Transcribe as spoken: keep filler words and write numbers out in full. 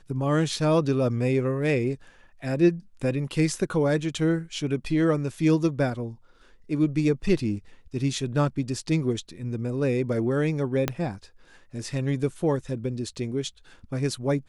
The Maréchal de la Meilleraie added that in case the coadjutor should appear on the field of battle, it would be a pity that he should not be distinguished in the mêlée by wearing a red hat, as Henry the Fourth had been distinguished by his white